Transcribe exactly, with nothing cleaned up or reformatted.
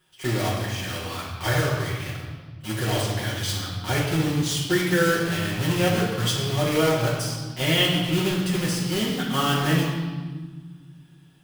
Street Office Show on iHeartRadio. You can also catch us on iTunes, Spreaker, and many other personal audio outlets. And you can even tune us in on many